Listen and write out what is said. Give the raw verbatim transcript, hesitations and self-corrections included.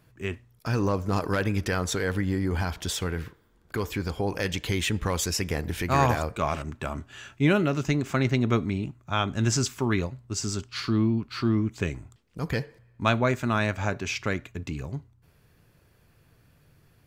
it. I love not writing it down. So every year you have to sort of go through the whole education process again to figure oh, it out. God, I'm dumb. You know, another thing, funny thing about me, um, and this is for real. This is a true, true thing. Okay. My wife and I have had to strike a deal